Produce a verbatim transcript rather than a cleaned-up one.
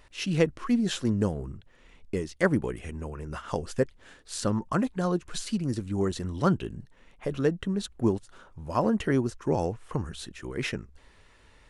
She had previously known, as everybody had known in the house, that some unacknowledged proceedings of yours in London had led to Miss Gwilt's voluntary withdrawal from her situation.